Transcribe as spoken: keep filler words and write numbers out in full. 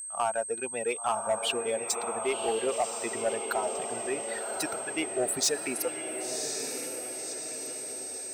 ആരാധകരുമേറെ ആകാംക്ഷയോടെയാണ് ചിത്രത്തിന്റെ ഓരോ അപ്ഡേറ്റ് വരാൻ കാത്തിരിക്കുന്നത്. ചിത്രത്തിന്റെ ഒഫീഷ്യൽ ടീസർ